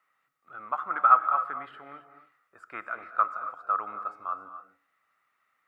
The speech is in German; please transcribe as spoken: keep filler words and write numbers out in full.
Macht man überhaupt Kaffeemischungen? Es geht eigentlich ganz einfach darum, dass man